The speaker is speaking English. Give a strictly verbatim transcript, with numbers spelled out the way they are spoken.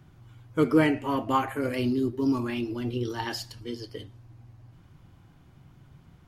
Her grandpa bought her a new boomerang when he last visited.